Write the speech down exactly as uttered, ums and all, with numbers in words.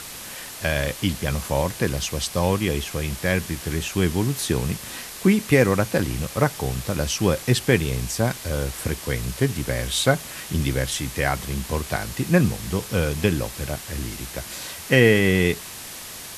Eh, il pianoforte, la sua storia, i suoi interpreti, le sue evoluzioni. Qui Piero Ratalino racconta la sua esperienza eh, frequente, diversa, in diversi teatri importanti nel mondo eh, dell'opera lirica. E